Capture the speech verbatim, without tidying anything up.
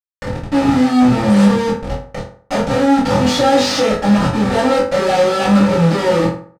תחושה שאנחנו הגענו אל העולם הגדול.